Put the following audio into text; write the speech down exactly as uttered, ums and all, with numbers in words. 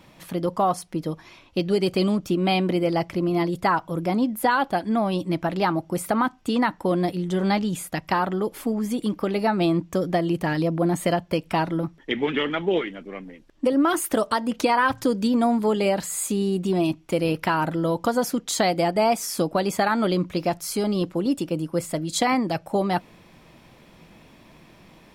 Alfredo Cospito e due detenuti membri della criminalità organizzata. Noi ne parliamo questa mattina con il giornalista Carlo Fusi in collegamento dall'Italia. Buonasera a te, Carlo. E buongiorno a voi, naturalmente. Del Mastro ha dichiarato di non volersi dimettere. Carlo, cosa succede adesso? Quali saranno le implicazioni politiche di questa vicenda? Come